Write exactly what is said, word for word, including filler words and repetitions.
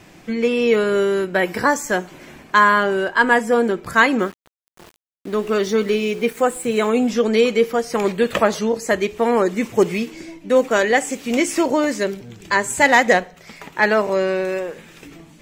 les, euh, bah, grâce à euh, Amazon Prime. Donc euh, je les, des fois c'est en une journée, des fois c'est en deux trois jours, ça dépend euh, du produit. Donc euh, là c'est une essoreuse à salade. Alors euh,